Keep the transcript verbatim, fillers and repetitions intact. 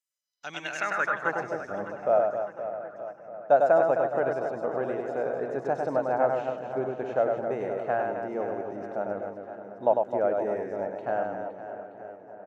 I mean, that sounds like a criticism, but that sounds like a criticism, but really it's a, it's a testament to how good the show can be. It can deal with these kind of lofty ideas, and it can